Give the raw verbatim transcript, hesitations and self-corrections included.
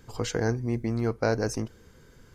خوشایند میبینی و بعد از این